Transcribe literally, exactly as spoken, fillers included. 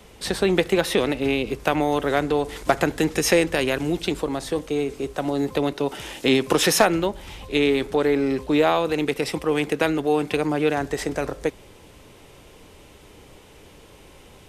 Proceso de investigación, eh, estamos regando bastante antecedentes, hay mucha información que, que estamos en este momento eh, procesando. Eh, por el cuidado de la investigación proveniente tal, no puedo entregar mayores antecedentes al respecto.